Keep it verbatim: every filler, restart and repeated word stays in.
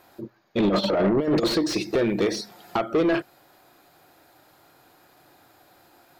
En los fragmentos existentes, apenas